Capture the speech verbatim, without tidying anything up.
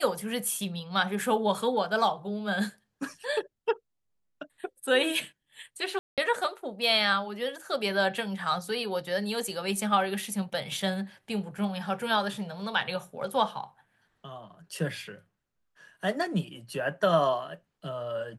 友就是起名嘛，就说我和我的老公们，所以就是我觉得很普遍呀，我觉得特别的正常，所以我觉得你有几个微信号这个事情本身并不重要，重要的是你能不能把这个活儿做好。啊，确实。哎，那你觉得，呃，